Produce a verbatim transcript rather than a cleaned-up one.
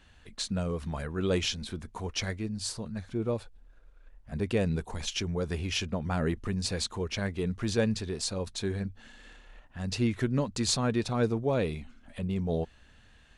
know of my relations with the Korchagins, thought Nekhludov. And again the question whether he should not marry Princess Korchagin presented itself to him, and he could not decide it either way any more.